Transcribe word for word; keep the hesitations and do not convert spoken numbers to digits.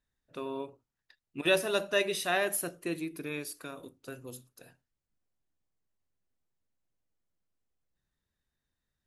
तो मुझे ऐसा लगता है कि शायद सत्यजीत रे इसका उत्तर हो सकता है।